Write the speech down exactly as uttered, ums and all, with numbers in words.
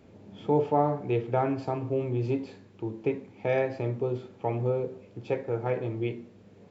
so far they've done some home visits to take hair samples from her check her height and weight